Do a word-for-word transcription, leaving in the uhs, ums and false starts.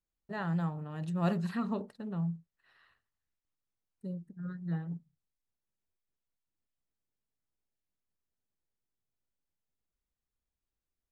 Não, não, não é de uma hora para outra, não. Tem que trabalhar.